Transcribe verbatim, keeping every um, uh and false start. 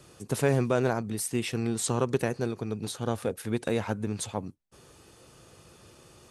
انت فاهم بقى، نلعب بلاي ستيشن، السهرات بتاعتنا اللي كنا بنسهرها في في بيت اي حد من صحابنا.